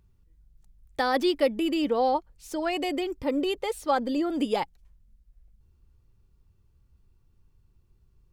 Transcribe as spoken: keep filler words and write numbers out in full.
ताजी कड्ढी दी रौह् सोहे दे दिन ठंडी ते सोआदली होंदी ऐ।